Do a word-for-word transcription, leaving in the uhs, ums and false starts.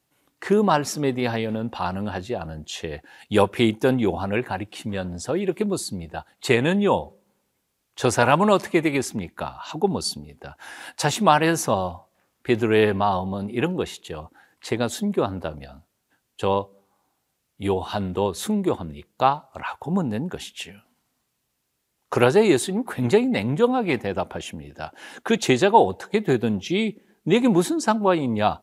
그 말씀에 대하여는 반응하지 않은 채 옆에 있던 요한을 가리키면서 이렇게 묻습니다. 쟤는요? 저 사람은 어떻게 되겠습니까? 하고 묻습니다. 다시 말해서 베드로의 마음은 이런 것이죠. 제가 순교한다면 저 요한도 순교합니까? 라고 묻는 것이죠. 그러자 예수님 굉장히 냉정하게 대답하십니다. 그 제자가 어떻게 되든지 내게 무슨 상관이 있냐?